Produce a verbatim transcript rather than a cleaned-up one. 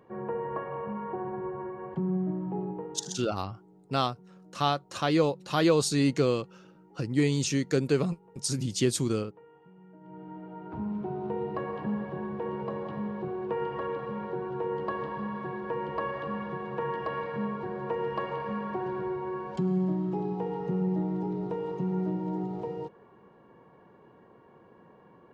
是啊，那他他又他又是一个很愿意去跟对方肢体接触的。